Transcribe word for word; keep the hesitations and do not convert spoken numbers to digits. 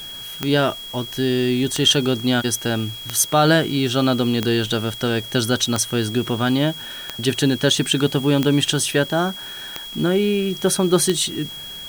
Ja od y, jutrzejszego dnia jestem w Spale i żona do mnie dojeżdża we wtorek, też zaczyna swoje zgrupowanie. Dziewczyny też się przygotowują do Mistrzostw Świata. No i to są dosyć